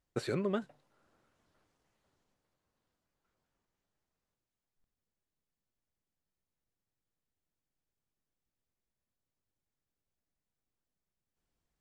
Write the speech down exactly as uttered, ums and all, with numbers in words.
Estación nomás.